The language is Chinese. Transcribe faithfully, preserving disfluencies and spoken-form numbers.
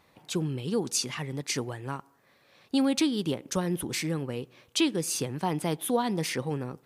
就没有其他人的指纹了。因为这一点，专案组是认为这个嫌犯在作案的时候呢，